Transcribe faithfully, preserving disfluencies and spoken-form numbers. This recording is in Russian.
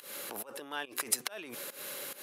в этой маленькой детали